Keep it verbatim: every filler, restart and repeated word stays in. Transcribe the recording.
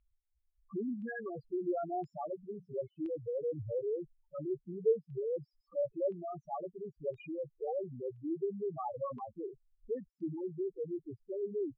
Queensland ઓસ્ટ્રેલિયામાં સાડત્રીસ વર્ષીય ડેરેન હેરિસ અને પીબલ્સ વેલ્સ સ્કોટલેન્ડમાં સાડત્રીસ વર્ષીય પોલ મેકગ્યુગનને મારવા માટે ફિટ્ઝસિમોન્સે તેની પિસ્તોલનો